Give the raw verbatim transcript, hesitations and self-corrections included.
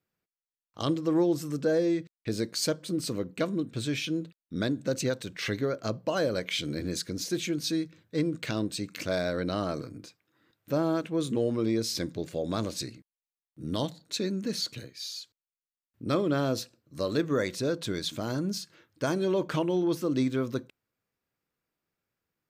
Under the rules of the day, his acceptance of a government position meant that he had to trigger a by-election in his constituency in County Clare in Ireland. That was normally a simple formality. Not in this case. Known as the Liberator to his fans, Daniel O'Connell was the leader of the